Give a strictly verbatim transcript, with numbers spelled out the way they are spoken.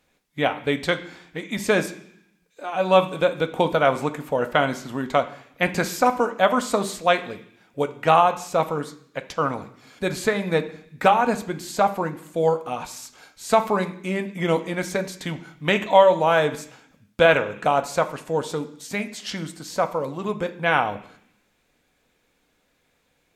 Yeah, they took, he says, I love the, the quote that I was looking for. I found it says, we were talking, and to suffer ever so slightly what God suffers eternally. That is saying that God has been suffering for us, suffering in, you know, in a sense to make our lives better. God suffers for us. So saints choose to suffer a little bit now